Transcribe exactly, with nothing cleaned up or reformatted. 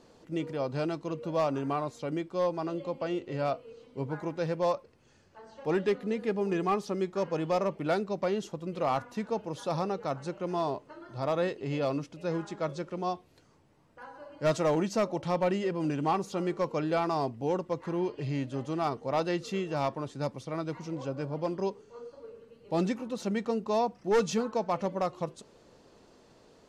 Technique रे अध्ययन करुवा निर्माण श्रमिक मानक पई यह उपकृत हेबो। पॉलिटेक्निक एवं निर्माण श्रमिक परिवार पिलांक पई स्वतंत्र आर्थिक प्रोत्साहन कार्यक्रम धारा रे एही अनुष्ठित होउची कार्यक्रम। याछड़ा ओडिशा कोठाबाड़ी एवं निर्माण श्रमिक कल्याण बोर्ड पक्षरु एही योजना करा जायछि जहा आपण सीधा प्रसारण देखुछन जदे भवन रु पंजीकृत श्रमिकंक पुओ झियंक पाठपढ़ा खर्च